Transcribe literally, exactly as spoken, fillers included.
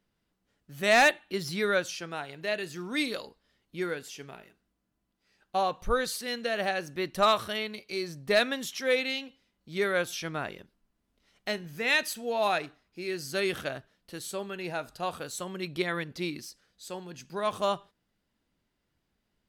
That is Yiras Shamayim. That is real Yiras Shamayim. A person that has bitachon is demonstrating Yiras Shamayim. And that's why he is zeicha to so many havtachas, so many guarantees, so much bracha.